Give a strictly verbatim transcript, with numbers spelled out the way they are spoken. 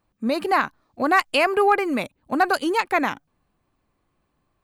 ᱢᱮᱜᱷᱱᱟ, ᱚᱱᱟ ᱮᱢ ᱨᱩᱣᱟᱹᱲᱟᱹᱧ ᱢᱮ ᱾ ᱚᱱᱟ ᱫᱚ ᱤᱧᱟᱜ ᱠᱟᱱᱟ !